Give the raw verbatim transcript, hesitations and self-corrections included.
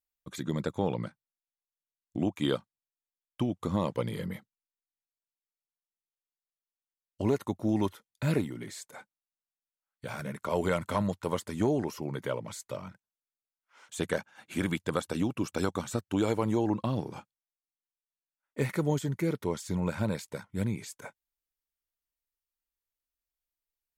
kaksikymmentäkolme. Lukija Tuukka Haapaniemi. Oletko kuullut Ärjylistä ja hänen kauhean kammottavasta joulusuunnitelmastaan sekä hirvittävästä jutusta, joka sattui aivan joulun alla? Ehkä voisin kertoa sinulle hänestä ja niistä.